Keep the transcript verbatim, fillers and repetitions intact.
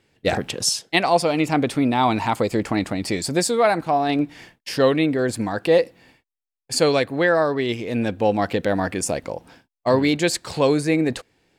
yeah. purchase. And also anytime between now and halfway through twenty twenty-two. So this is what I'm calling Schrodinger's market. So like, where are we in the bull market, bear market cycle? Are we just closing the